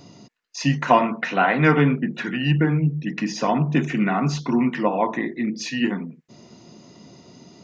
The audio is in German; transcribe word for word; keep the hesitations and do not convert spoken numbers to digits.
Sie kann kleineren Betrieben die gesamte Finanzgrundlage entziehen.